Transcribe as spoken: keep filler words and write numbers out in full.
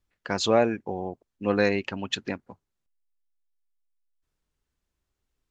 casual o no le dedica mucho tiempo?